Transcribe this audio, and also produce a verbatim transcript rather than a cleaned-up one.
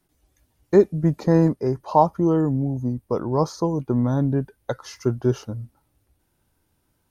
It became a popular movie but Russell demanded extradition.